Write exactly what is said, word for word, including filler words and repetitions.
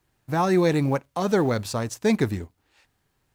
evaluating what other websites think of you.